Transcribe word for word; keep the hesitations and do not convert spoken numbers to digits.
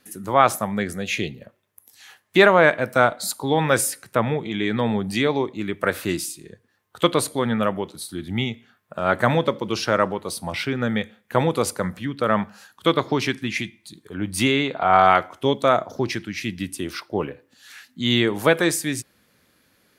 Два основных значения. Первое – это склонность к тому или иному делу или профессии. Кто-то склонен работать с людьми, кому-то по душе работа с машинами, кому-то с компьютером, кто-то хочет лечить людей, а кто-то хочет учить детей в школе. И в этой связи